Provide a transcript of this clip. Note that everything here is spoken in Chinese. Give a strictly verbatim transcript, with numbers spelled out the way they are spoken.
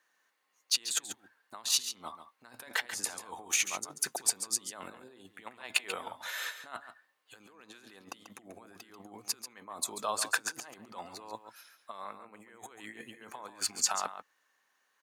接触，然后吸引嘛，那但开始才会有后续嘛，这这过程都是一样的，所以不用太 care 哦。那很多人就是连第一步或者第二步这都没办法做到，是可是他也不懂说，呃，那么约会约约炮有什么差？